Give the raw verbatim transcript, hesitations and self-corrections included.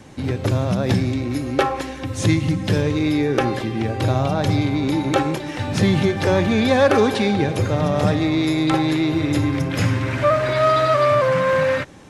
ಸಿಹಿ ಕಹಿಯ ರುಚಿಯ ಕಾಯಿ ಸಿಹಿ ಕಹಿಯ ರುಚಿಯ ಕಾಯಿ